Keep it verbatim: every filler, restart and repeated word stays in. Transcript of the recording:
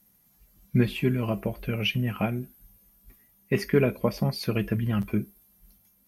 Monsieur le rapporteur général, est-ce que la croissance se rétablit un peu?